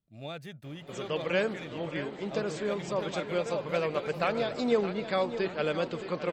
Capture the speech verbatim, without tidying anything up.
Za dobry, mówił interesująco, wyczerpująco odpowiadał na pytania i nie unikał tych elementów kontrowersyjnych.